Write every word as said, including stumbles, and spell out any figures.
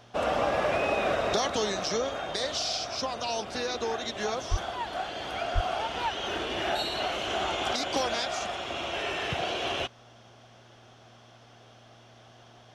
dört oyuncu, beş, şu anda altıya doğru gidiyor. İlk korner.